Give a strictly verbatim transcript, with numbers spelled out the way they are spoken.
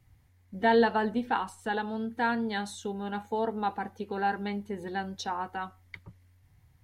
Dalla Val di Fassa la montagna assume una forma particolarmente slanciata.